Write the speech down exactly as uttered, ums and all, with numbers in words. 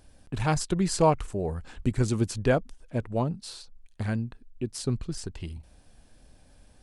It has to be sought for because of its depth at once and its simplicity.